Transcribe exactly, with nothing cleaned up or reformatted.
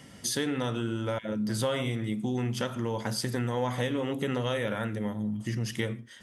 وصلنا الديزاين يكون شكله، حسيت ان هو حلو، ممكن نغير عندي، ما هو مفيش مشكلة.